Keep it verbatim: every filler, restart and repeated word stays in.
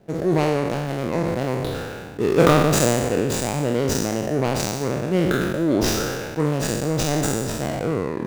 kuva, jolla hänen on joka ensimmäinen kuva, kun hän neljäkymmentäkuusi, kun hän sitten Los Angelesista